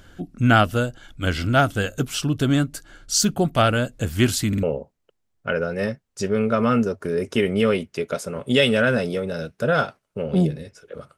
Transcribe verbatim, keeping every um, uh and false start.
Nada, mas nada absolutamente se compara a ver cinema. もう、あれだね。自分が満足できる匂いっていうか、その嫌にならない匂いなんだったら、もういいよね、それは。